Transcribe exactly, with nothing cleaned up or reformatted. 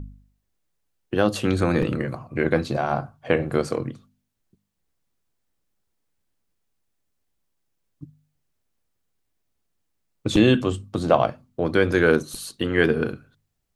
比较轻松一点的音乐嘛，我觉得跟其他黑人歌手比。我其实不不知道哎，我对这个音乐的